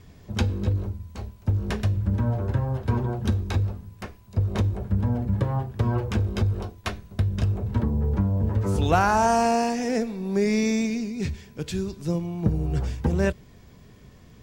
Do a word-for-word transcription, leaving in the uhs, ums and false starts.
Fly me to the moon and let